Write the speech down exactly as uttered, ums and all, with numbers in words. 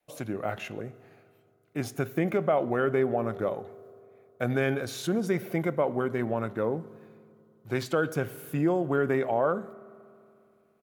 to do actually, is to think about where they want to go. And then as soon as they think about where they want to go, they start to feel where they are,